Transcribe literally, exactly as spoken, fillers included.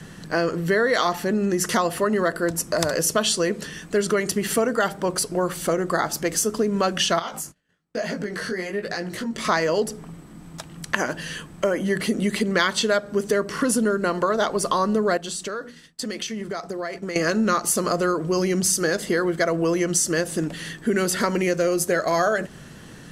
Uh, very often, in these California records uh, especially, there's going to be photograph books or photographs, basically mugshots that have been created and compiled. Uh, uh, you can you can match it up with their prisoner number that was on the register to make sure you've got the right man, not some other William Smith. Here we've got a William Smith, and who knows how many of those there are. And